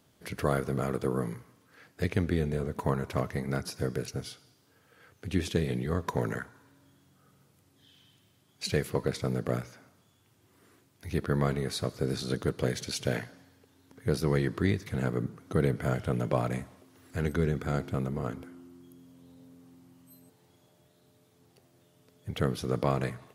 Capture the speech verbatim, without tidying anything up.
to drive them out of the room. They can be in the other corner talking, that's their business. But you stay in your corner. Stay focused on the breath. And keep reminding yourself that this is a good place to stay. Because the way you breathe can have a good impact on the body and a good impact on the mind. In terms of the body,